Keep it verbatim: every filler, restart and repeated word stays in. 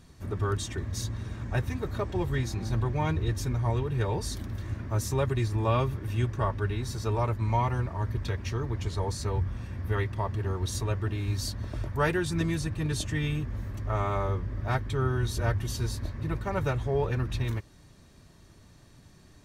the Bird Streets. I think a couple of reasons. Number one, it's in the Hollywood Hills. Uh, celebrities love view properties. There's a lot of modern architecture, which is also very popular with celebrities, writers in the music industry, uh, actors, actresses, you know, kind of that whole entertainment